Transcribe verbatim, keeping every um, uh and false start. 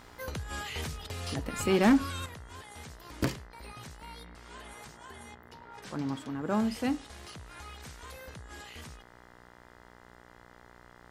La tercera. Ponemos una bronce.